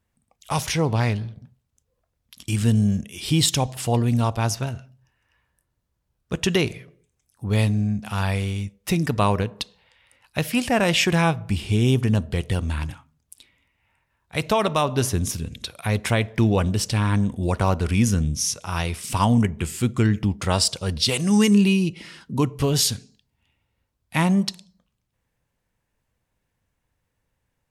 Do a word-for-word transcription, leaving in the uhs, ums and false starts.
After a while, even he stopped following up as well. But today, when I think about it, I feel that I should have behaved in a better manner. I thought about this incident. I tried to understand what are the reasons I found it difficult to trust a genuinely good person. And